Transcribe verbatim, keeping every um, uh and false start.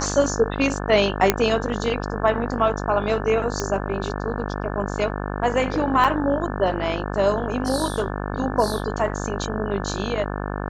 Nossa, Cristo tem. Aí tem outro dia que tu vai muito mal e tu fala, meu Deus, desaprendi tudo, o que, que aconteceu? Mas é que o mar muda, né? Então, e muda tu, como tu tá te sentindo no dia.